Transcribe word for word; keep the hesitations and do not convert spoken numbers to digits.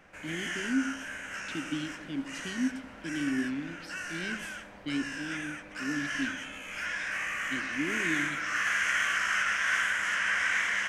able to be content in our lives as they are right now. As your life